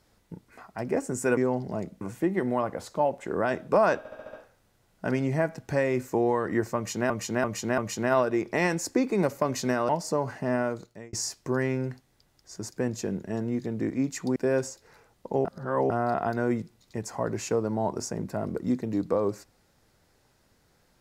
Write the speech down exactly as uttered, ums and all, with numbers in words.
I guess instead of feel like a figure, more like a sculpture, right? But, I mean, you have to pay for your functional, functional, functionality. And speaking of functionality, you also have a spring suspension. And you can do each week this. Or, uh, I know you, it's hard to show them all at the same time, but you can do both.